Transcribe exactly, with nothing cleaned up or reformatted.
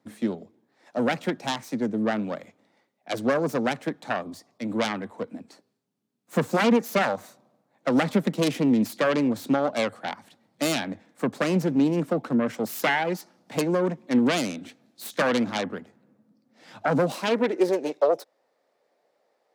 fuel, electric taxi to the runway, as well as electric tugs and ground equipment. For flight itself, electrification means starting with small aircraft, and for planes of meaningful commercial size, payload, and range, starting hybrid. Although hybrid isn't the ultimate